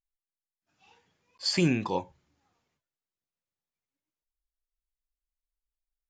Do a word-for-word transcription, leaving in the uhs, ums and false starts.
cinco